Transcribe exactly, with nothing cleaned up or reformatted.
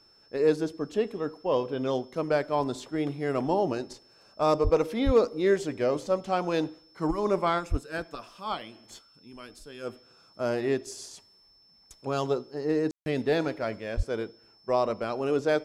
is this particular quote, and it'll come back on the screen here in a moment. Uh, but, but a few years ago, sometime when coronavirus was at the height, you might say, of uh, its, well, the, its pandemic, I guess, that it brought about, when it was at